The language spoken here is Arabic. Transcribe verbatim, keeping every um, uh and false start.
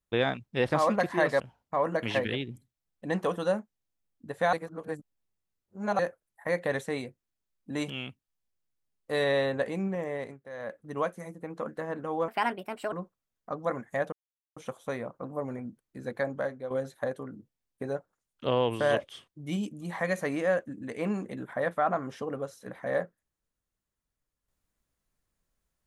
يعني هي هقول خمسين لك كتير حاجه، اصلا، هقول لك مش حاجه. بعيد. اللي انت قلته ده دفاع على جسم، حاجه كارثيه. ليه؟ امم. آه لان آه، انت دلوقتي الحته اللي انت قلتها اللي هو فعلا بيهتم بشغله اكبر من حياته الشخصيه، اكبر من اذا كان بقى الجواز حياته ال- كده. اه بالظبط. فدي دي حاجه سيئه، لان الحياه فعلا مش شغل بس، الحياه